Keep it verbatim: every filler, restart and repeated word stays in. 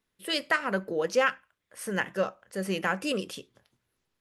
最大的国家是哪个？这是一道地理题。